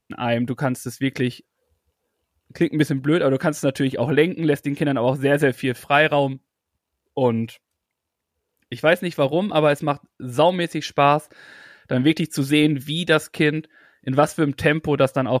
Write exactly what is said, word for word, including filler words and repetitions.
in einem. Du kannst es wirklich, klingt ein bisschen blöd, aber du kannst es natürlich auch lenken, lässt den Kindern aber auch sehr, sehr viel Freiraum. Und ich weiß nicht warum, aber es macht saumäßig Spaß, dann wirklich zu sehen, wie das Kind, in was für einem Tempo das dann auch